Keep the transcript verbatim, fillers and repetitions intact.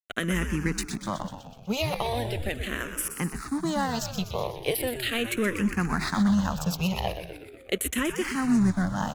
unhappy rich people. We are all on different paths, and who we are as people isn't tied to our income or how many houses we have. It's tied to how we live our lives.